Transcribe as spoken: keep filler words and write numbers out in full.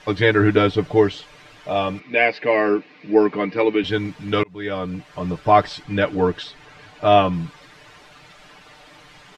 Alexander, who does, of course, um, NASCAR work on television, notably on, on the Fox networks. Um,